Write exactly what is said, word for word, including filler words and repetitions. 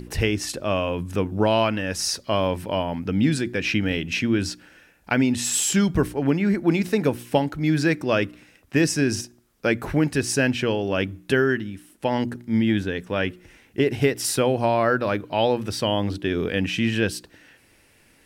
taste of the rawness of um, the music that she made. She was, I mean, super. When you when you think of funk music, like this is like quintessential, like dirty funk music. Like it hits so hard, like all of the songs do, and she's just.